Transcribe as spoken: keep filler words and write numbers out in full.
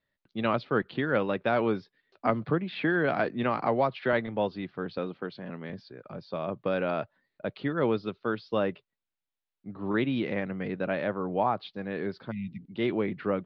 You know, as for Akira, like that was, I'm pretty sure, I you know, I watched Dragon Ball Z first. That was the first anime I saw, but uh, Akira was the first like gritty anime that I ever watched, and it was kind of the gateway drug